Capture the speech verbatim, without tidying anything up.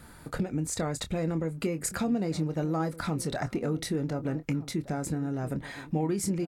Commitment stars to play a number of gigs, culminating with a live concert at the O two in Dublin in two thousand eleven. More recently,